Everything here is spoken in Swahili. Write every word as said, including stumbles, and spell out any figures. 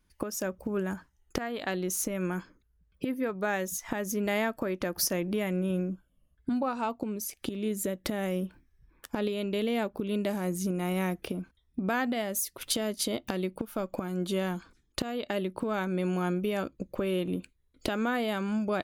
kosa kula, Tai alisema. Hivyo basi, hazina yako itakusaidia nini? Mbwa hakumsikiliza Tai. Aliendelea kulinda hazina yake. Baada ya siku chache, alikufa kwa njaa. Tai alikuwa amemwambia ukweli. Tamaa ya mbwa